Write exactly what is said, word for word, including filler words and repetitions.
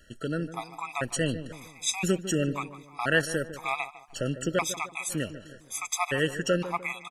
이끄는 단체인 신속 지원 알에스에프가 전투가 있으며 대휴전